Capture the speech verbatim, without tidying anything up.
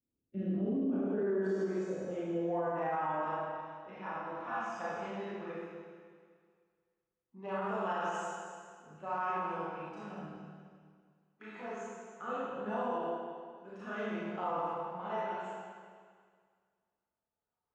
And only others recently wore down and they have in the past have ended with, nevertheless, thy will be done. Because I don't know the timing of my life.